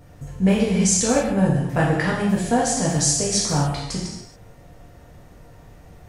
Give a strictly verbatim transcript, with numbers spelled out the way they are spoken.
made a historic moment by becoming the first ever spacecraft to